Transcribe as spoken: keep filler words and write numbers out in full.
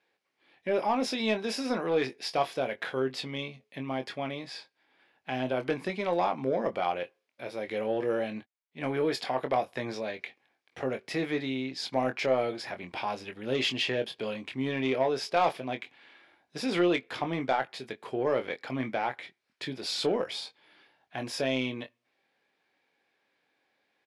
You know, honestly, Ian, this isn't really stuff that occurred to me in my twenties, and I've been thinking a lot more about it as I get older. And, you know, we always talk about things like productivity, smart drugs, having positive relationships, building community, all this stuff. And like, this is really coming back to the core of it, coming back to the source and saying,